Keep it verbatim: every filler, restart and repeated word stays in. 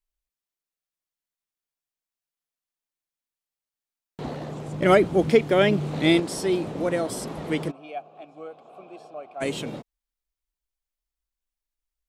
Anyway, we'll keep going and see what else we can hear and work from this location.